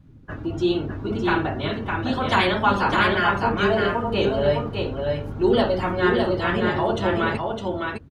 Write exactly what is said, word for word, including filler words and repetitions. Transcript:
จริงๆพฤติกรรมแบบนี้พี่เข้าใจนะความสามารถนะความสามารถนะคนเก่งเลยคนเก่งเลยรู้แหละไปทำงานแหละไปทำที่ไหนเขาก็ชมมาเขาก็ชมมา